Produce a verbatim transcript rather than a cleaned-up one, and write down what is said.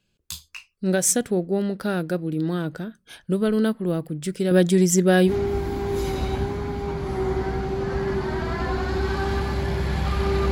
nga ssatu ogw'omukaaga buli mwaka luba lunaku lwa kujjukira bajulizi ba